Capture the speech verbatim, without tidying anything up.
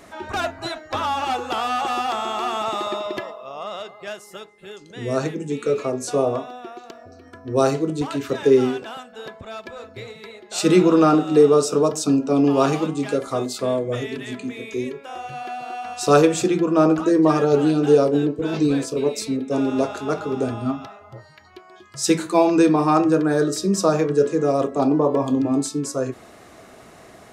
ਵਾਹਿਗੁਰੂ ਜੀ ਕਾ ਖਾਲਸਾ ਵਾਹਿਗੁਰੂ ਜੀ ਕੀ ਫਤਿਹ। श्री गुरु नानक लेवा सरबत संगतां नूं वाहिगुरू जी का खालसा वाहिगुरू जी की फतेह। साहिब श्री गुरु नानक देव महाराज जी के आगमन पुरब दीआं सरबत संगतां नूं लख लख वधाइयां। सिख कौम के महान जरनैल सिंह साहिब जथेदार धन बाबा हनुमान सिंह साहिब